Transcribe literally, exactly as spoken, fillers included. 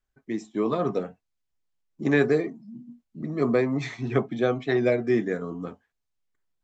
besliyorlar da yine de bilmiyorum, benim yapacağım şeyler değil yani onlar.